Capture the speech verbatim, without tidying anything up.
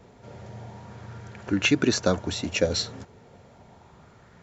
включи приставку сейчас